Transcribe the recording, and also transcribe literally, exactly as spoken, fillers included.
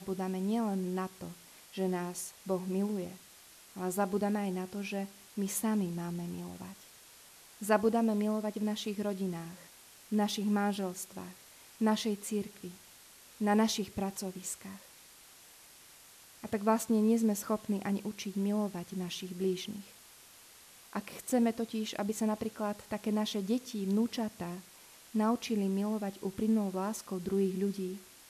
zabudáme nielen na to, že nás Boh miluje, ale zabudáme aj na to, že my sami máme milovať. Zabudáme milovať v našich rodinách, v našich manželstvách, v našej cirkvi, na našich pracoviskách. A tak vlastne nie sme schopní ani učiť milovať našich blížnych. Ak chceme totiž, aby sa napríklad také naše deti, vnúčatá, naučili milovať úprimnou láskou druhých ľudí,